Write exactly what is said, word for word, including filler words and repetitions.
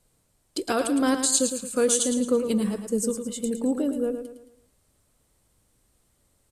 Die automatische Vervollständigung innerhalb der Suchmaschine Google wirkt